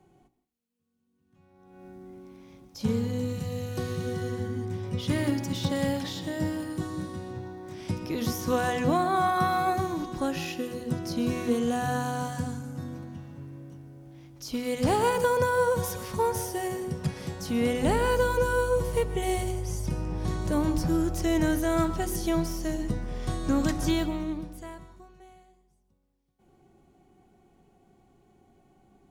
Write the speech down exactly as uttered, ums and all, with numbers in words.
Dieu, je te cherche, que je sois loin ou proche, tu es là. Tu es là dans nos souffrances, tu es là dans nos faiblesses, dans toutes nos impatiences, nous retirons